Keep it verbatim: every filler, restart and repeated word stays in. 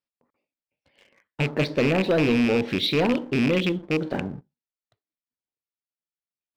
El castellà és la llengua oficial i més important.